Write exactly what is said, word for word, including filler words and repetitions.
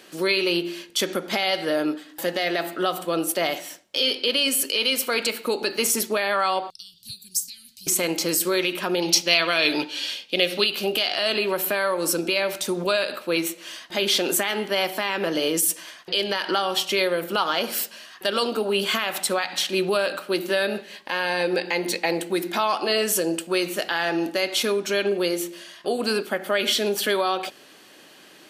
really to prepare them for their loved one's death. It, it is it is very difficult, but this is where our Pilgrims Therapy Centres really come into their own. You know, if we can get early referrals and be able to work with patients and their families in that last year of life, the longer we have to actually work with them um, and, and with partners and with um, their children, with all of the preparation through our